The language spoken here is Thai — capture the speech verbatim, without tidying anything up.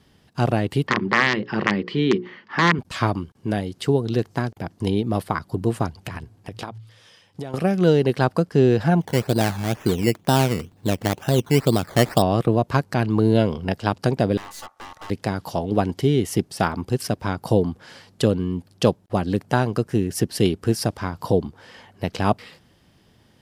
อะไรที่ทำได้อะไรที่ห้ามทำในช่วงเลือกตั้งแบบนี้มาฝากคุณผู้ฟังกันนะครับอย่างแรกเลยนะครับก็คือห้ามโฆษณาหาเสียงเลือกตั้งนะครับให้ผู้สมัครสสหรือว่าพรรคการเมืองนะครับตั้งแต่เวลานาฬิกาของวันที่สิบสามพฤษภาคมจนจบวันเลือกตั้งก็คือสิบสี่พฤษภาคมนะครับ